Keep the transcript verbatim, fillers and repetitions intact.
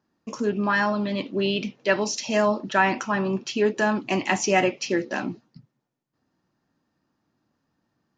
Include mile-a-minute weed, devil's tail, giant climbing tear thumb, and Asiatic tear thumb.